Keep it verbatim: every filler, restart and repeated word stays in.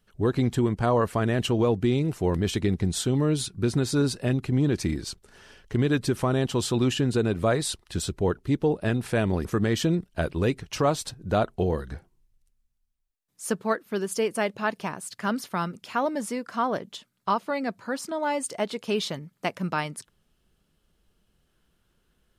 working to empower financial well-being for Michigan consumers, businesses, and communities. Committed to financial solutions and advice to support people and family. Information at lake trust dot org. Support for the Stateside podcast comes from Kalamazoo College, offering a personalized education that combines